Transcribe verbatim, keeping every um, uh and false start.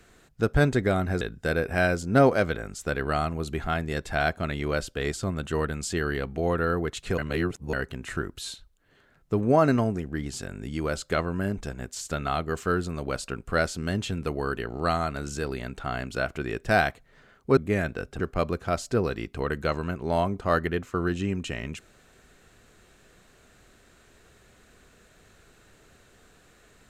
The Pentagon has said that it has no evidence that Iran was behind the attack on a U S base on the Jordan-Syria border, which killed American troops. The one and only reason the U S government and its stenographers in the Western press mentioned the word Iran a zillion times after the attack was propaganda to public hostility toward a government long targeted for regime change.